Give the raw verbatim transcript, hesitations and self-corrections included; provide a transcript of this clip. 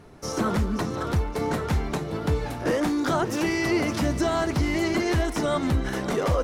انقدری که درگیرتم